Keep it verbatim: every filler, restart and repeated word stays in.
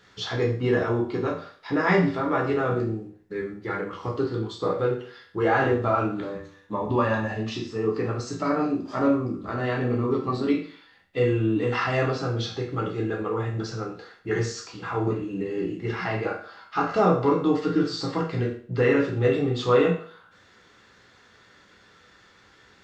مش حاجة كبيرة أوي وكده. إحنا عادي فاهم، قاعدين بن يعني بنخطط للمستقبل، ويا عالم بقى الموضوع يعني هيمشي ازاي وكده. بس فعلا أنا أنا يعني من وجهة نظري ال- الحياة مثلا مش هتكمل غير لما الواحد مثلا يريسك، يحاول يدير حاجة. حتى برضه فكرة السفر كانت دايرة في دماغي من شوية.